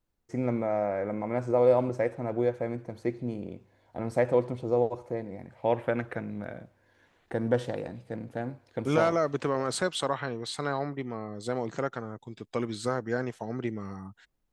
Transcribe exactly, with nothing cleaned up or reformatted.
لما لما عملنا استدعاء ولي امر ساعتها، انا ابويا فاهم انت مسكني. انا من ساعتها قلت مش هزوغ تاني يعني. الحوار فعلا كان كان بشع يعني، كان فاهم كان لا لا، صعب. بتبقى مأساة بصراحة يعني. بس أنا عمري ما، زي ما قلت لك، أنا كنت الطالب الذهب يعني، فعمري ما